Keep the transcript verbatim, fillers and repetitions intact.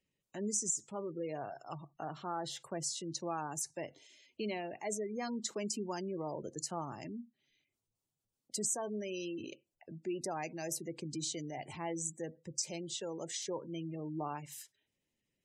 and this is probably a, a, a harsh question to ask, but, you know, as a young twenty-one-year-old at the time, to suddenly be diagnosed with a condition that has the potential of shortening your life